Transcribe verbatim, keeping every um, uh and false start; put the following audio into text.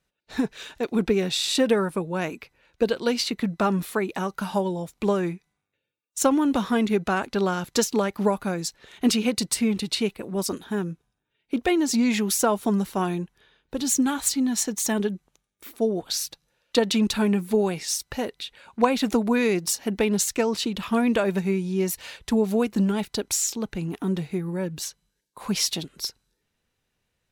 It would be a shitter of a wake, but at least you could bum free alcohol off Blue. Someone behind her barked a laugh just like Rocco's, and she had to turn to check it wasn't him. He'd been his usual self on the phone, but his nastiness had sounded forced. Judging tone of voice, pitch, weight of the words had been a skill she'd honed over her years to avoid the knife tip slipping under her ribs. Questions.